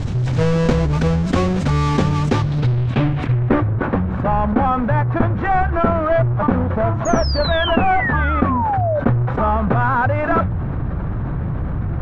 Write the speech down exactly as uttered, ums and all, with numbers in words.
Someone that can generate such of energy. Somebody to